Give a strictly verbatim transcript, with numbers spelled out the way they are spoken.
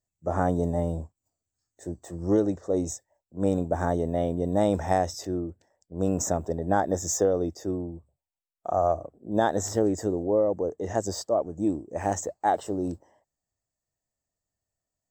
behind your name, to, to really place meaning behind your name. Your name has to mean something, and not necessarily to, uh, not necessarily to the world, but it has to start with you. It has to actually